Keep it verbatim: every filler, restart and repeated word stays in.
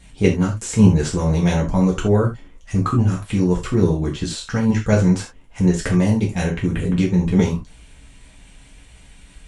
He had not seen this lonely man upon the tour, and could not feel the thrill which his strange presence and his commanding attitude had given to me.